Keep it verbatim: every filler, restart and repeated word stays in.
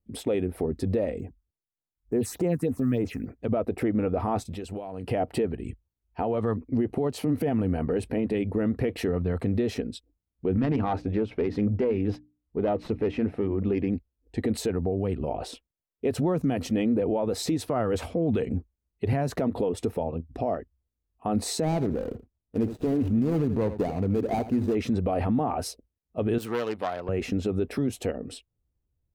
slated for today. There's scant information about the treatment of the hostages while in captivity. However, reports from family members paint a grim picture of their conditions, with many hostages facing days without sufficient food, leading to considerable weight loss. It's worth mentioning that while the ceasefire is holding, it has come close to falling apart. On Saturday, an exchange nearly broke down amid accusations by Hamas of Israeli violations of the truce terms.